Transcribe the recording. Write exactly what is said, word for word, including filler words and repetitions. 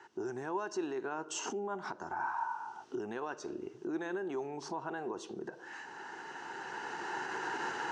은혜와 진리가 충만하더라. 은혜와 진리. 은혜는 용서하는 것입니다.